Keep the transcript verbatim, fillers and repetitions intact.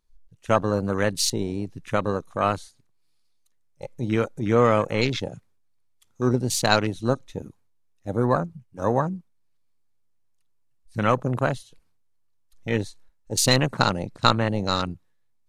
the trouble in the Red Sea, the trouble across Euro-Asia. Who do the Saudis look to? Everyone? No one? It's an open question. Here's Hussein Haqqani commenting on